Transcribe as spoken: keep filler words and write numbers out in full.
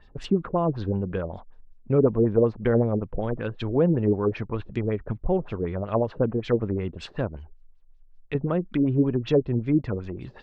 a few clauses in the bill, notably those bearing on the point as to when the new worship was to be made compulsory on all subjects over the age of seven. It might be he would object and veto these,